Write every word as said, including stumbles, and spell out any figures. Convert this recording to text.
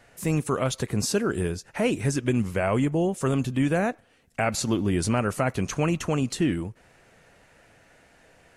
thing for us to consider is, hey, has it been valuable for them to do that? Absolutely. As a matter of fact, in twenty twenty-two,